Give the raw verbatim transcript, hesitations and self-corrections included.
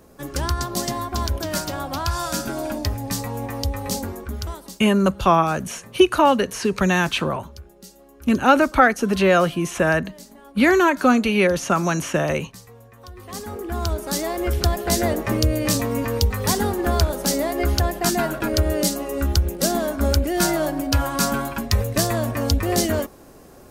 In the pods. He called it supernatural. In other parts of the jail, he said, "You're not going to hear someone say,